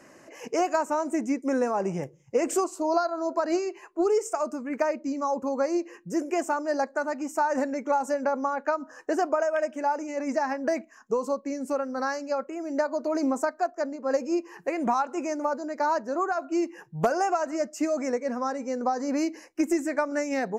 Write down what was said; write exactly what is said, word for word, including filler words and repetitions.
एक आसान सी जीत मिलने वाली है। एक सौ सोलह रनों पर ही पूरी साउथ अफ्रीकाई टीम आउट हो गई, जिनके सामने लगता था कि शायद हेनरिक क्लासेन, मार्कम जैसे बड़े बड़े खिलाड़ी हैं, रीजा हेनरिक दो सौ तीन सौ रन बनाएंगे और टीम इंडिया को थोड़ी मशक्कत करनी पड़ेगी। लेकिन भारतीय गेंदबाजों ने कहा जरूर आपकी बल्लेबाजी अच्छी होगी लेकिन हमारी गेंदबाजी भी किसी से कम नहीं है।